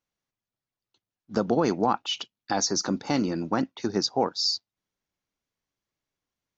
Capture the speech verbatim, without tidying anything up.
The boy watched as his companion went to his horse.